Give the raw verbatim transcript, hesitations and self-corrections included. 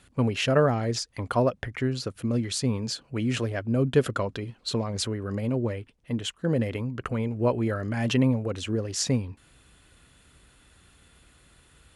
When we shut our eyes and call up pictures of familiar scenes, we usually have no difficulty so long as we remain awake and discriminating between what we are imagining and what is really seen.